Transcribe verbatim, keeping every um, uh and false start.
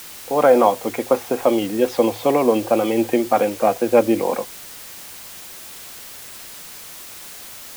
Ora è noto che queste famiglie sono solo lontanamente imparentate tra di loro.